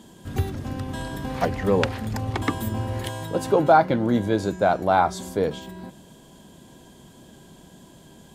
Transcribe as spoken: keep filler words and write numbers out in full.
Hydrilla. Let's go back and revisit that last fish.